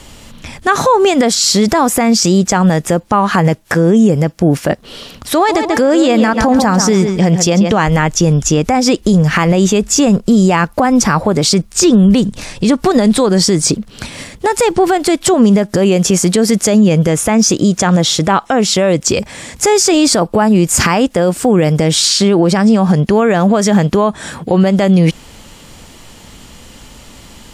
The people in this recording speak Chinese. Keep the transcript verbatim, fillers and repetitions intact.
那后面的十到三十一章呢，则包含了格言的部分。所谓的格言呢、啊，通常是很简短啊、简洁，但是隐含了一些建议呀、啊、观察或者是禁令，也就不能做的事情。那这部分最著名的格言，其实就是箴言的三十一章的十到二十二节。这是一首关于才德妇人的诗，我相信有很多人，或者是很多我们的女